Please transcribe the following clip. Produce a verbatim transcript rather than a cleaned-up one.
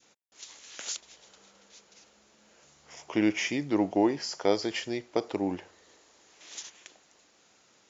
включи другой сказочный патруль